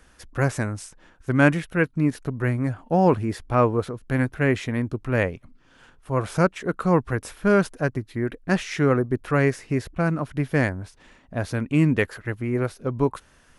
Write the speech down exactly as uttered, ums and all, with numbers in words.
presence, the magistrate needs to bring all his powers of penetration into play, for such a culprit's first attitude as surely betrays his plan of defense, as an index reveals a book's